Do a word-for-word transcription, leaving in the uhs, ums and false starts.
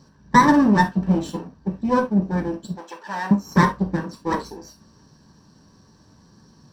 Following occupation, the field reverted to the Japan Self-Defense Forces.